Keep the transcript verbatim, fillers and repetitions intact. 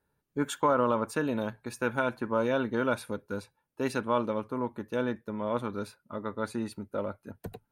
Üks koer olevat selline, kes teeb häält juba jälge üles võttes, teised valdavalt ulukit jälitama asudes, aga ka siis mitte alati.